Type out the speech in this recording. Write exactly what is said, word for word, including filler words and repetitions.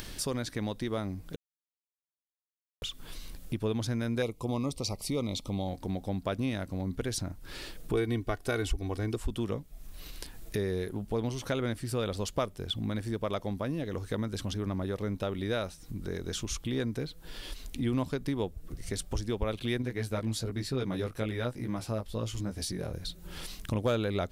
razones que motivan y podemos entender cómo nuestras acciones como, como compañía, como empresa, pueden impactar en su comportamiento futuro, eh, podemos buscar el beneficio de las dos partes. Un beneficio para la compañía, que lógicamente es conseguir una mayor rentabilidad de, de sus clientes, y un objetivo que es positivo para el cliente, que es dar un servicio de mayor calidad y más adaptado a sus necesidades. Con lo cual, la